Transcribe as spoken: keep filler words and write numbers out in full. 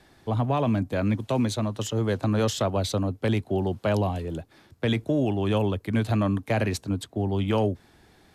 Ollaan valmentaja, niin kuin Tommi sanoi tuossa hyvin, että hän on jossain vaiheessa sanonut, että peli kuuluu pelaajille. Peli kuuluu jollekin. Nyt hän on kärjistänyt, että se kuuluu joukkoon.